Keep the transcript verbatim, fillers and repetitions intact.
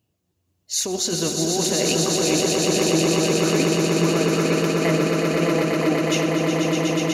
Sources of water include